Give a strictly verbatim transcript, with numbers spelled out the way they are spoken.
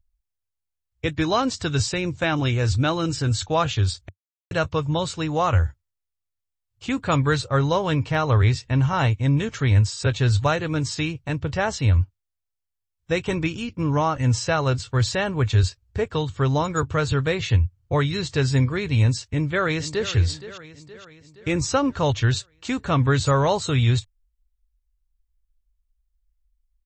It belongs to the same family as melons and squashes, made up of mostly water. Cucumbers are low in calories and high in nutrients such as vitamin C and potassium. They can be eaten raw in salads or sandwiches, pickled for longer preservation, or used as ingredients in various dishes. In some cultures, cucumbers are also used